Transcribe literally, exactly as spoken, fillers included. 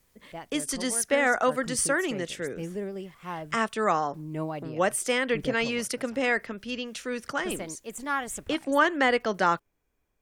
is to despair over discerning the truth. They literally have After all, no idea what standard can I use to compare competing truth claims? Listen, it's not a surprise. If one medical doctor